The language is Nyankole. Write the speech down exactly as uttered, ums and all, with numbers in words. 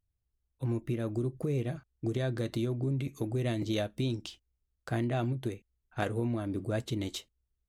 Omupiira gurikwera guri ahagati y'ogundi ogw'erangi ya pinki kandi aha mutwe hariho omwambi gwa kinekye.